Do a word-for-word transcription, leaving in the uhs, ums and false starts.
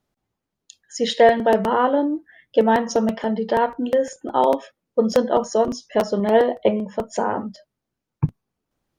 Sie stellen bei Wahlen gemeinsame Kandidatenlisten auf und sind auch sonst personell eng verzahnt.